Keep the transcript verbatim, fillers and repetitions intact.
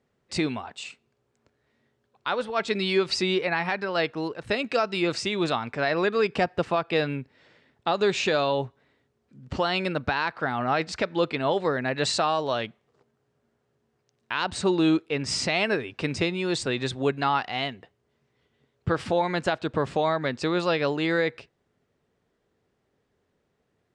too much. I was watching the U F C and I had to like, thank God the U F C was on because I literally kept the fucking other show playing in the background. I just kept looking over and I just saw like absolute insanity continuously, just would not end. Performance after performance. It was like a lyric